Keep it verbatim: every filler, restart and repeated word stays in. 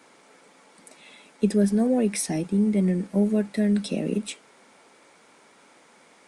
It was no more exciting than an overturned carriage.